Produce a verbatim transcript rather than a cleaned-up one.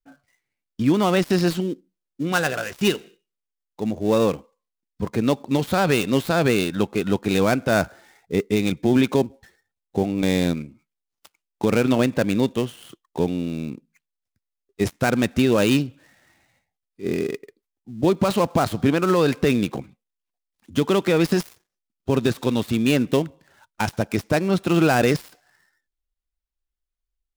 Y uno a veces es un, un malagradecido como jugador, porque no, no sabe, no sabe lo que, lo que levanta eh, en el público con eh, correr noventa minutos, con estar metido ahí. Eh, voy paso a paso. Primero lo del técnico. Yo creo que a veces por desconocimiento, hasta que está en nuestros lares,